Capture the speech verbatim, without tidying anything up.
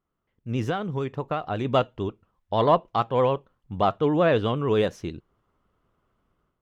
নিজান হৈ থকা আলিবাটটোত অলপ আঁতৰত বাটৰুৱা এজন ৰৈ আছিল